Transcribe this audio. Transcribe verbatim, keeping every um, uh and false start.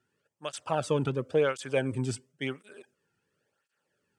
must pass on to their players, who then can just be